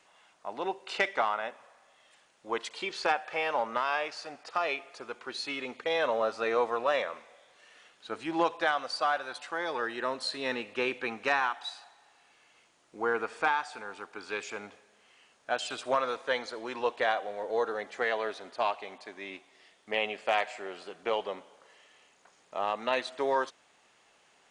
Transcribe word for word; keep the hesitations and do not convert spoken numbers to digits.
a little kick on it, which keeps that panel nice and tight to the preceding panel as they overlay them. So if you look down the side of this trailer, you don't see any gaping gaps where the fasteners are positioned. That's just one of the things that we look at when we're ordering trailers and talking to the manufacturers that build them. Um, nice doors.